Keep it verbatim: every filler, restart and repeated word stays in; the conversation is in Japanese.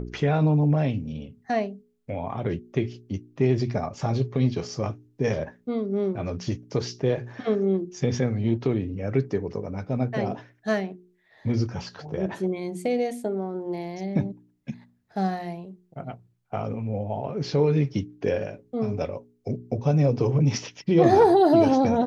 ピアノの前に、はい、もうある一定、一定時間、さんじゅっぷん以上座って、うんうん、あのじっとして、うんうん、先生の言う通りにやるっていうことがなかなか難しくて。はいはい、いちねん生ですもんね。はい。あ、あのもう正直言って、うん、なんだろう、お、お金をドブに捨ててるような気がして